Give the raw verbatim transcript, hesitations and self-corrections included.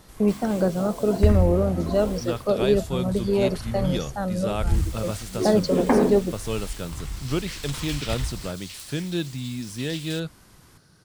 Ibitangazamakuru vyo mu Burundi vyavuze ko iyirukanwa ryiwe rifitanye isano n'urwandiko rwandikiwe umukuru w'igihugu. Was soll das Ganze? Würde ich empfehlen, dran zu bleiben. Ich finde die Serie